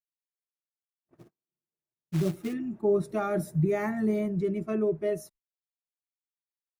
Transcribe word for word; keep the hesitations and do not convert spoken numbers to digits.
The film co-stars Diane Lane, Jennifer Lopez,